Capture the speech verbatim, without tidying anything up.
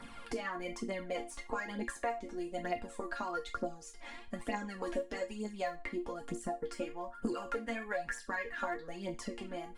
down into their midst quite unexpectedly the night before college closed, and found them with a bevy of young people at the supper table, who opened their ranks right heartily and took him in,